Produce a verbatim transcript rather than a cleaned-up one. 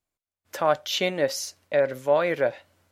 Tá tinnis ar mháire